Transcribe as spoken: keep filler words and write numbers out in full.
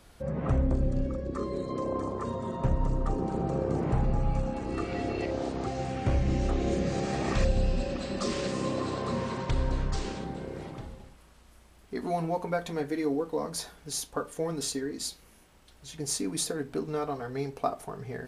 Hey everyone, welcome back to my video work logs. This is part four in the series. As you can see, we started building out on our main platform here.